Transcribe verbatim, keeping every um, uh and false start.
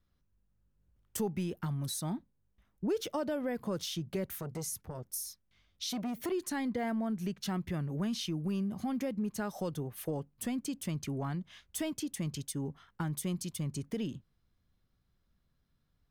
Tobi Amusan, which other records she get for dis sport? She be three-time Diamond League champion when she win one hundred meter hurdle for twenty twenty-one, twenty twenty-two and twenty twenty-three.